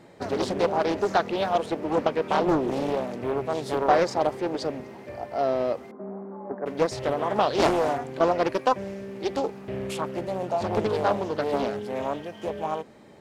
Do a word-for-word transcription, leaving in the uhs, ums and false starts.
Jadi setiap hari itu kakinya harus dipukul pakai palu. Iya, dulu kan supaya sarafnya bisa uh, bekerja secara normal. Iya. iya. Kalau nggak diketok, itu sakitnya minta ampun. Sakitnya minta ampun tuh kakinya. Saya mandi tiap malam.